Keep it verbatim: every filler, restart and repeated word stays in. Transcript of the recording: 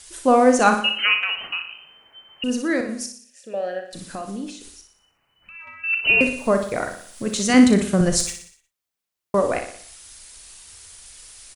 Floors off with rooms small enough to be called niches. A courtyard, which is entered from the doorway.